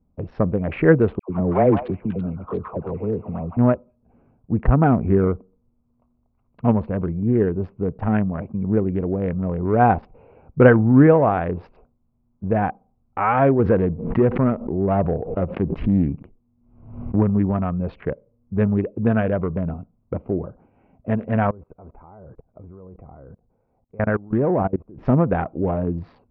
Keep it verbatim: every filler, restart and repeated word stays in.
something I shared this with my wife just even in the first couple of days. And I was, you know what? We come out here almost every year. This is the time where I can really get away and really rest. But I realized that I was at a different level of fatigue when we went on this trip than we than I'd ever been on before. And and I was I was tired. I was really tired. And I realized that some of that was